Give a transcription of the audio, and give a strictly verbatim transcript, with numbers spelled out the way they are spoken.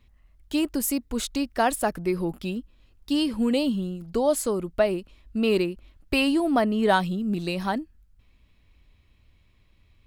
ਕੀ ਤੁਸੀਂ ਪੁਸ਼ਟੀ ਕਰ ਸਕਦੇ ਹੋ ਕਿ ਕੀ ਹੁਣੇ ਹੀ ਦੋ ਸੌ ਰੁਪਏ, ਮੇਰੇ ਪੇਯੂਮਨੀ ਰਾਹੀਂ ਮਿਲੇ ਹਨ?